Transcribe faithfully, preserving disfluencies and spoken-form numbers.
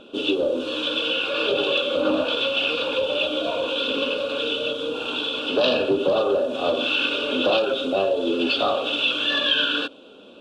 Then the problem of God's man will be solved.